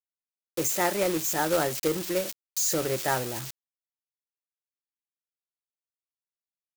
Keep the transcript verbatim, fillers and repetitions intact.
Está realizado al temple sobre tabla.